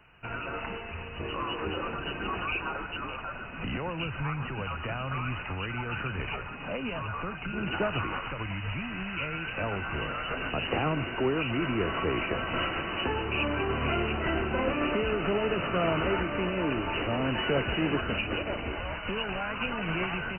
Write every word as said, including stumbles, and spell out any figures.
You're listening to a Down East radio tradition. A M thirteen seventy W G E A Ellsworth, a Town Square media station. Here's the latest from A B C News. I'm Seth Stevenson. Still lagging in the A B C